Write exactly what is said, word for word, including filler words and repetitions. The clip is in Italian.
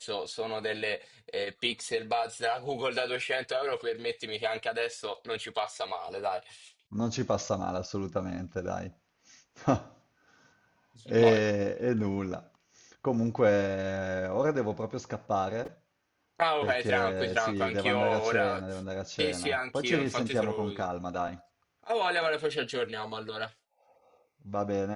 So- sono delle eh, Pixel Buds da Google da duecento euro, permettimi che anche adesso non ci passa male, dai. Non ci passa male assolutamente, dai. Poi, E, e nulla. Comunque, ora devo proprio scappare ah, ok, tranqui, perché tranqui, sì, devo anch'io andare a ora. cena, devo andare a Sì, sì, cena. Poi ci anch'io, infatti risentiamo con sono. calma, dai. Ah, voglia, vale, poi ci aggiorniamo allora. Va bene.